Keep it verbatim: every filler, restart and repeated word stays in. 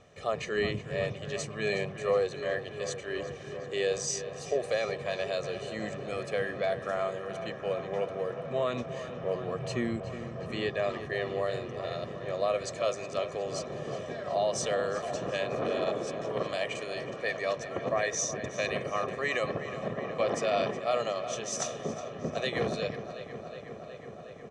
country, and he just really enjoys American history. He has, his whole family kind of has a huge military background. There was people in World War One, World War Two, Vietnam, the Korean War, and uh, you know, a lot of his cousins, uncles, all served, and uh, some of them actually paid the ultimate price defending our freedom. But uh, I don't know, it's just, I think it was a